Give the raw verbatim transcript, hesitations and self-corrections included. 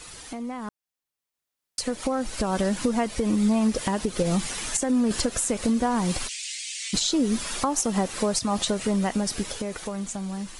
And now, her fourth daughter, who had been named Abigail, suddenly took sick and died. She also had four small children that must be cared for in some way.